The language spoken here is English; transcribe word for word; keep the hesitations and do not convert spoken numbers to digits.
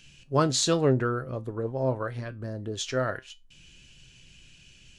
One cylinder of the revolver had been discharged.